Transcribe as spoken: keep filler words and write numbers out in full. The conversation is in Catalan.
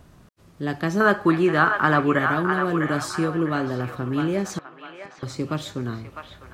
La casa d'acollida elaborarà una valoració global de la família segons la situació personal.